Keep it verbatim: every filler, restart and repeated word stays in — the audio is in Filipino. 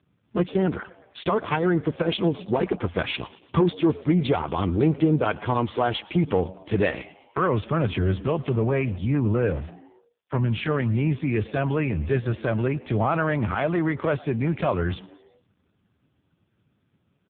Like Sandra. Start hiring professionals like a professional. Post your free job on linkedin dot com slash people today. Burroughs Furniture is built for the way you live. From ensuring easy assembly and disassembly to honoring highly requested new colors,